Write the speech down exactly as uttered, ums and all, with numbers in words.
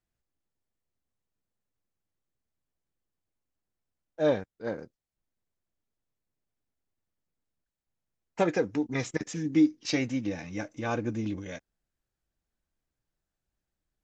Evet, evet. Tabii tabii bu mesnetsiz bir şey değil yani. Ya- yargı değil bu yani.